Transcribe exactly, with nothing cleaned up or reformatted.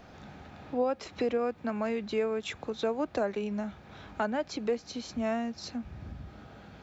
вот вперед на мою девочку зовут алина она тебя стесняется